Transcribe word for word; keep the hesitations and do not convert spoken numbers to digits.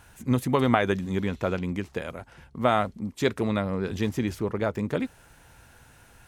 non si muove mai da, in realtà dall'Inghilterra, va, cerca un'agenzia di surrogati in California,